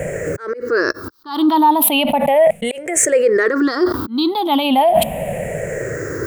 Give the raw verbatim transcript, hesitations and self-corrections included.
அமைப்பு கருங்கலால செய்யப்பட்ட லிங்க சிலையின் நடுவுல நின்ன நிலையில